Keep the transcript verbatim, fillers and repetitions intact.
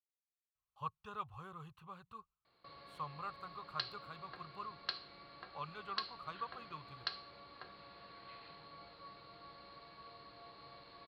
ହତ୍ୟାର ଭୟ ରହିଥିବା ହେତୁ ସମ୍ରାଟ ତାଙ୍କ ଖାଦ୍ୟ ଖାଇବା ପୂର୍ବରୁ ଅନ୍ୟ ଜଣକୁ ଖାଇବା ପାଇଁ ଦେଉଥିଲେ।